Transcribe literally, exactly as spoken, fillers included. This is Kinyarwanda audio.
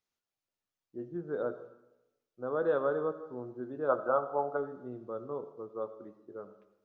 Yagize ati “Na bariya bari batunze biriya byangombwa mpimbano bazakurikiranwa.